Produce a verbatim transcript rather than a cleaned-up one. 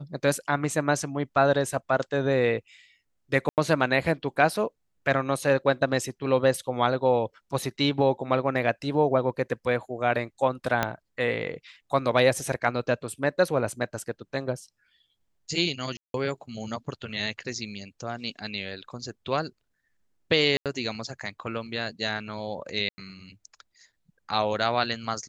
Entonces, a mí se me hace muy padre esa parte de, de cómo se maneja en tu caso, pero no sé, cuéntame si tú lo ves como algo positivo, como algo negativo o algo que te puede jugar en contra eh, cuando vayas acercándote a tus metas o a las metas que tú tengas. Sí, no, yo lo veo como una oportunidad de crecimiento a, ni- a nivel conceptual, pero digamos acá en Colombia ya no, em, ahora valen más